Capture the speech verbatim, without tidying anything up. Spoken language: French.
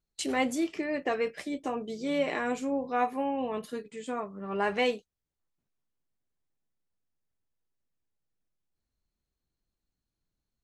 Tu m'as dit que tu avais pris ton billet un jour avant ou un truc du genre, genre la veille.